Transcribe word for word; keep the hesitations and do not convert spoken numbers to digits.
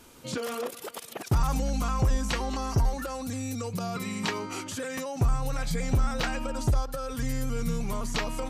I move mountains on my own, don't need nobody, yo. Change your mind when I change my life, better start believing in myself.